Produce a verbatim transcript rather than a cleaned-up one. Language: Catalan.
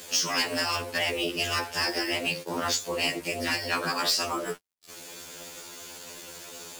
Solenda del premi i l'acte acadèmic corresponent tindran lloc a Barcelona.